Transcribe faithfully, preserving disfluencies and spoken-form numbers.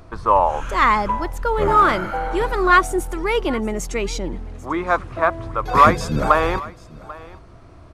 Resolved. Dad, what's going on? You haven't laughed since the Reagan administration. We have kept the bright flame